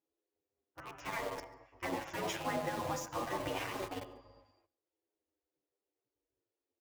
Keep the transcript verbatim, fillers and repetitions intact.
I turned, and the French window was open behind me.